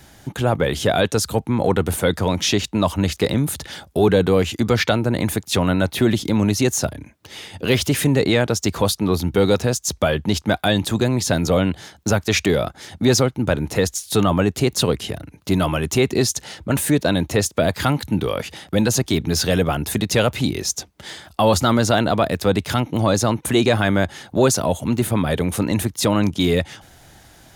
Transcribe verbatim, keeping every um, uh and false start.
Klar, welche Altersgruppen oder Bevölkerungsschichten noch nicht geimpft oder durch überstandene Infektionen natürlich immunisiert seien. Richtig finde er, dass die kostenlosen Bürgertests bald nicht mehr allen zugänglich sein sollen, sagte Stöhr. Wir sollten bei den Tests zur Normalität zurückkehren. Die Normalität ist, man führt einen Test bei Erkrankten durch, wenn das Ergebnis relevant für die Therapie ist. Ausnahme seien aber etwa die Krankenhäuser und Pflegeheime, wo es auch um die Vermeidung von Infektionen gehe